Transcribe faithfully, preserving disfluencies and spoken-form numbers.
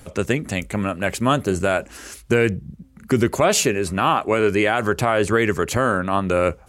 The think tank coming up next month is that the the question is not whether the advertised rate of return on the